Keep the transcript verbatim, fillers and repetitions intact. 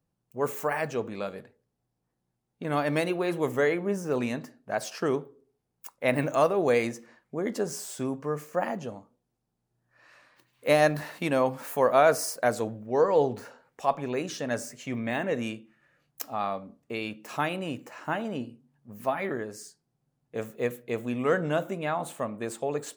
We're fragile, beloved. You know, in many ways, we're very resilient. That's true. And in other ways, we're just super fragile. And, you know, for us as a world population, as humanity, um, a tiny, tiny virus, if, if, if we learn nothing else from this whole experience,